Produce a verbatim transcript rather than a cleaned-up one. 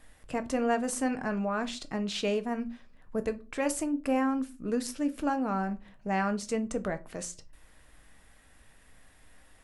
Captain Levison, unwashed, unshaven, with a dressing gown loosely flung on, lounged into breakfast.